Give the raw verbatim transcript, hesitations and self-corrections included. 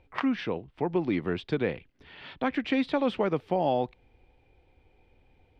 crucial for believers today. Doctor Chase, tell us why the fall